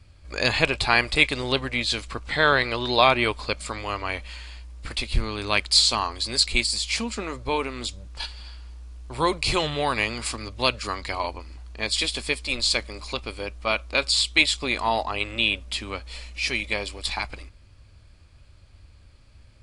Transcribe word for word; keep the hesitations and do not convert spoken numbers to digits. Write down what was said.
ahead of time taken the liberties of preparing a little audio clip from one of my particularly liked songs. In this case, it's Children of Bodom's Roadkill Morning from the Blood Drunk album. And it's just a fifteen second clip of it, but that's basically all I need to uh, show you guys what's happening.